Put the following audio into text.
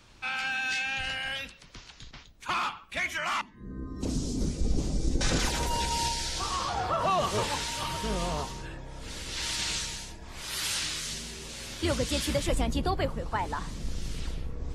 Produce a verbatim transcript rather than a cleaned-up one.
唱，开始了。六个街区的摄像机都被毁坏了。